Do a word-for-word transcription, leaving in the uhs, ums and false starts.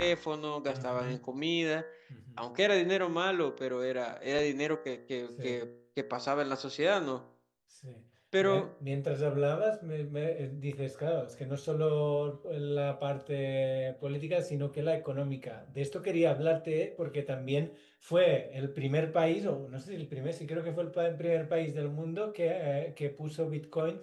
teléfono, gastaban uh-huh. en comida, uh-huh. aunque era dinero malo, pero era, era dinero que, que, sí. que, que pasaba en la sociedad, ¿no? Sí. Pero mientras hablabas, me, me dices, claro, es que no solo la parte política, sino que la económica. De esto quería hablarte porque también fue el primer país, o no sé si el primer, sí creo que fue el primer país del mundo que, eh, que puso Bitcoin